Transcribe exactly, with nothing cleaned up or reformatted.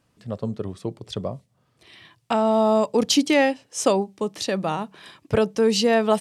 na tom trhu jsou potřeba? Uh, určitě jsou potřeba, protože vlastně